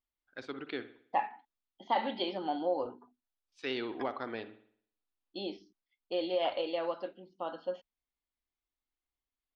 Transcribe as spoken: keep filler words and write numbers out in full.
É sobre o quê? Tá. Sabe o Jason Momoa? Sei, o o Aquaman. Isso. Ele é, ele é o ator principal dessa série.